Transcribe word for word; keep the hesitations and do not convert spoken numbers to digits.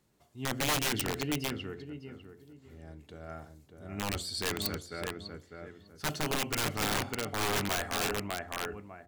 Yeah, videos are videos are videos are and uh, and uh, I don't know what to say besides that. Besides that, such a little bit of a bit of a in my heart, in my heart, in my